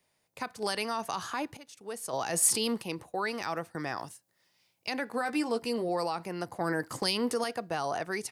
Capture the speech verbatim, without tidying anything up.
kept letting off a high-pitched whistle as steam came pouring out of her mouth. And a grubby-looking warlock in the corner clanged like a bell every